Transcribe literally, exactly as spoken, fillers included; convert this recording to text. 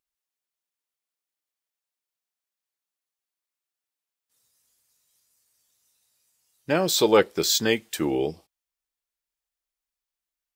Now select the Snake tool